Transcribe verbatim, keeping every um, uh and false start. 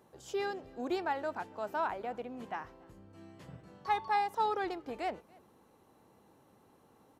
쉬운 우리말로 바꿔서 알려드립니다. 팔십팔 서울올림픽은